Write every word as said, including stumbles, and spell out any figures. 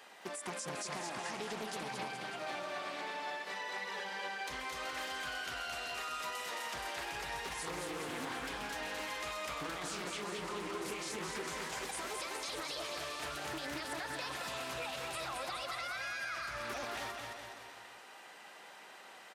いつたちの力を借りるべきだと。そのように私の教育を要請しておく。それじゃ決まり。みんなそろってレッツお台場だ。